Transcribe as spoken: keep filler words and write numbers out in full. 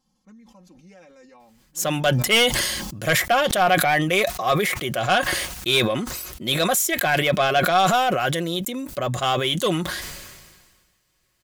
संबद्धे भ्रष्टाचारकाण्डे आविष्टितः एवं निगमस्य कार्यपालकाः राजनीतिं प्रभावयितुं